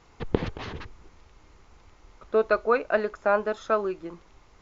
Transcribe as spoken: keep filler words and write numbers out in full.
кто такой александр шалыгин